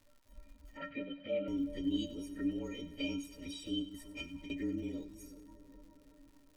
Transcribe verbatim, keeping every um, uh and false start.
After the famine, the need was for more advanced machines and bigger mills.